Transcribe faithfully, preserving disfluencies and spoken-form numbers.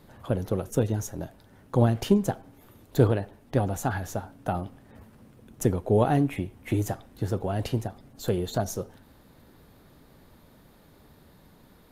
后来做了浙江省的公安厅长，最后呢调到上海市啊当这个国安局局长，就是国安厅长，所以算是